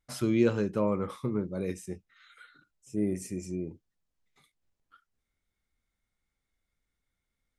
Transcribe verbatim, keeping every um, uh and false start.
subidos de tono, me parece. Sí, sí, sí.